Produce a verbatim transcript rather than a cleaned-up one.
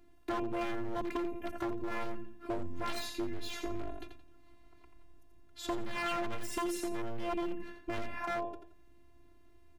Nowhere looking at the one who rescues from it. Somehow I see someone needing my help.